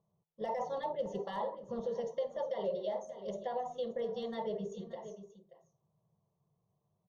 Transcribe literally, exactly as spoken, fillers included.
La casona principal, con sus extensas galerías, estaba siempre llena de visitas.